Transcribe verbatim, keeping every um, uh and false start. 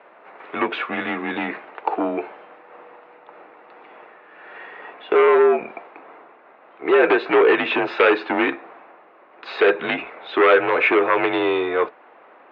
It looks really, really cool. So, yeah, there's no edition size to it, sadly. So I'm not sure how many of